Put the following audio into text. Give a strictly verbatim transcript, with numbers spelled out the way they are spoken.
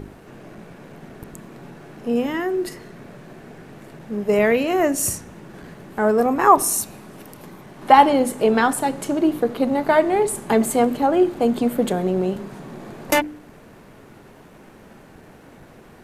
And there he is, our little mouse. That is a mouse activity for kindergartners. I'm Sam Kelly. Thank you for joining me.